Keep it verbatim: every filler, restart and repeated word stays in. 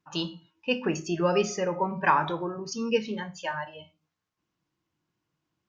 che questi lo avessero comprato con lusinghe finanziarie.